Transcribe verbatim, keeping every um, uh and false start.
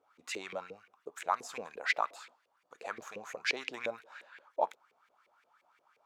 Die Themen Bepflanzung in der Stadt, Bekämpfung von Schädlingen, ob